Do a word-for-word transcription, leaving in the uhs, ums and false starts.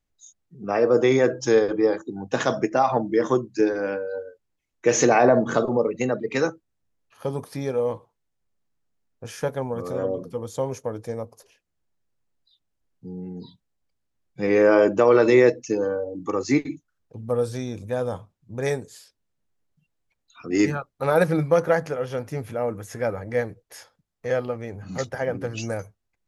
اللعيبه ديت آه، بي- المنتخب بتاعهم بياخد آه، كاس العالم، خدوا مرتين قبل كده. خدوا كتير اه. مش فاكر مرتين او آه، اكتر، بس هو مش مرتين اكتر. مم. هي الدوله ديت آه، البرازيل. البرازيل جدع برنس. حبيبي. يلا انا عارف ان دماغك راحت للارجنتين في الاول، بس جدع جامد. يلا بينا، حط حاجه انت في دماغك.